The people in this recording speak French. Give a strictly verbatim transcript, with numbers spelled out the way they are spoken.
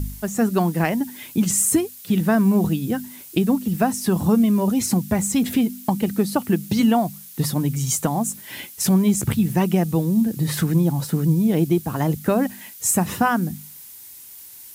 ça se gangrène, il sait qu'il va mourir et donc il va se remémorer son passé. Il fait en quelque sorte le bilan de son existence. Son esprit vagabonde de souvenir en souvenir, aidé par l'alcool. Sa femme